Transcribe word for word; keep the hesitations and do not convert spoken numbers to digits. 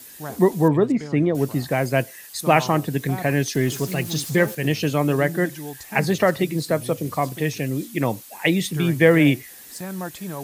we're, we're really seeing it with these guys that splash onto the Contender Series with like just bare finishes on the record. As they start taking steps up in competition, you know, I used to be very